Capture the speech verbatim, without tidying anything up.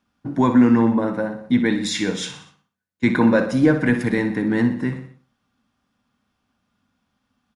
Un pueblo nómada y belicoso, que combatía preferentemente